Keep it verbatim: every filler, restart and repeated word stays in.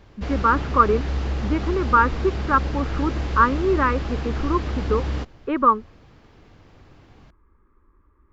রাজ্যে বাস করেন, যেখানে বার্ষিক প্রাপ্য সুদ আইনি রায় থেকে সুরক্ষিত এবং